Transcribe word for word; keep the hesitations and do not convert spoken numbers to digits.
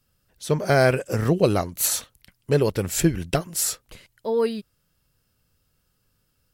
som är Rolands med låten Fuldans. Oj.